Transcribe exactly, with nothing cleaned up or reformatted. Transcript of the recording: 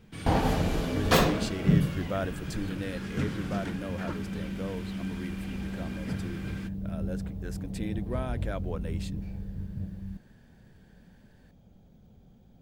Really appreciate everybody for tuning in. Everybody know how this thing goes. I'm gonna read a few of the comments too. Uh, let's let's continue to grind, Cowboy Nation.